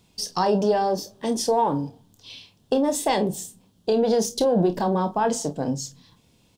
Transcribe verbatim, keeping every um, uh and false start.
ideas, and so on. In a sense, images too become our participants.